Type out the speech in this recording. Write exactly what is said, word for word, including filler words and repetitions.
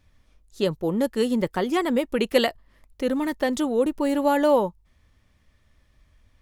என் பொண்ணுக்கு இந்த கல்யாணமே பிடிக்கல, திருமணத்தன்று ஓடி போயிருவாளோ?